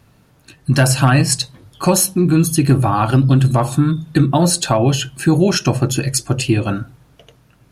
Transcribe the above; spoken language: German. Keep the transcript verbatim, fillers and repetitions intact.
Das heißt, kostengünstige Waren und Waffen im Austausch für Rohstoffe zu exportieren.